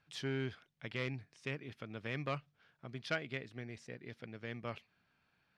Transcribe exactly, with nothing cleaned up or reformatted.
to, again, thirtieth of November. I've been trying to get as many thirtieth of November